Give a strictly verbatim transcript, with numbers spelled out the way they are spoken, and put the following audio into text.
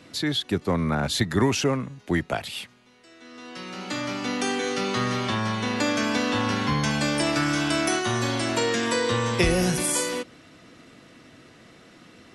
και των συγκρούσεων που υπάρχει. It's